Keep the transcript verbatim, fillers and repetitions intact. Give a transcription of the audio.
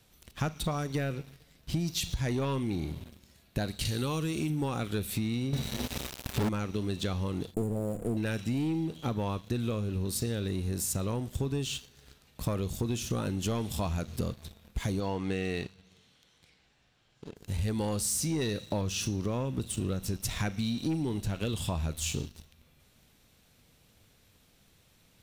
حتی اگر هیچ پیامی در کنار این معرفی به مردم جهان ندیم، ابا عبدالله الحسین علیه السلام خودش کار خودش رو انجام خواهد داد. پیام حماسی عاشورا به صورت طبیعی منتقل خواهد شد.